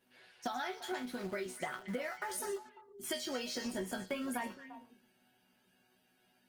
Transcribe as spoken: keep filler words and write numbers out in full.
So I'm trying to embrace that. There are some situations and some things I